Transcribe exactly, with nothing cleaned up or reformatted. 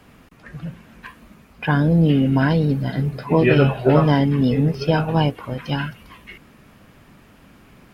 长女马以南托为湖南宁乡外婆家。